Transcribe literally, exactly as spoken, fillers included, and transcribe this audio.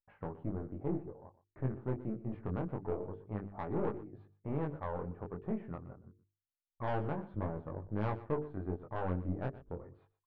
rational human behavior, conflicting instrumental goals and priorities, and our interpretation of them. Our maximizer now focuses its R and D exploits